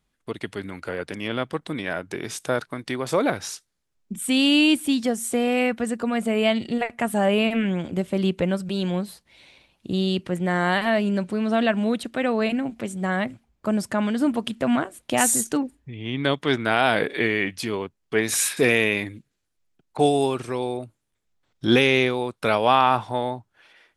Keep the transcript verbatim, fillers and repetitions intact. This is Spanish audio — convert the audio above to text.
porque pues nunca había tenido la oportunidad de estar contigo a solas. Sí, sí, yo sé, pues como ese día en la casa de, mm, de Felipe nos vimos y pues nada, y no pudimos hablar mucho, pero bueno, pues nada, conozcámonos un poquito más. ¿Qué haces tú? Y no, pues nada, eh, yo pues eh, corro, leo, trabajo.